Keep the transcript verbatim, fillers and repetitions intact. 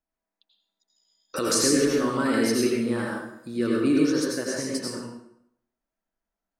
El seu genoma és linear i el virus està sense